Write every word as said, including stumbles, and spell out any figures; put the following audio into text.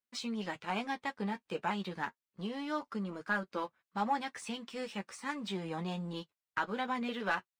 主義が耐え難くなってバイルがニューヨークに向かうと、間もなくせんきゅうひゃくさんじゅうよねんにアブラバネルは